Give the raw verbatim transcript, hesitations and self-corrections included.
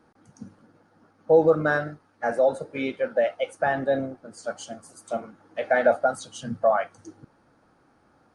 Hoverman has also created the Expandon construction system, a kind of construction toy.